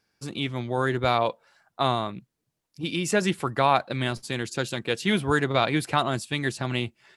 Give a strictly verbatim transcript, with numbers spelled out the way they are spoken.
wasn't even worried about. Um, he, he says he forgot Emmanuel Sanders' touchdown catch. He was worried about. He was counting on his fingers how many